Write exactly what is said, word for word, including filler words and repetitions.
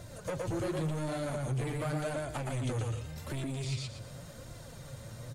oppure di una, di una banda a mentor, quindi